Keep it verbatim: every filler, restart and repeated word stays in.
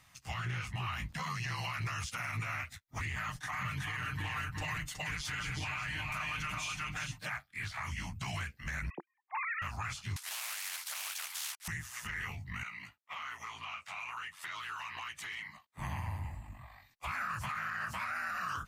point is mine. Do you understand that? We have commandeered my point. This is my intelligence, and that is how you do it, men. Rescue. We failed, men. I will not tolerate failure on my team. Oh. Fire, fire, fire!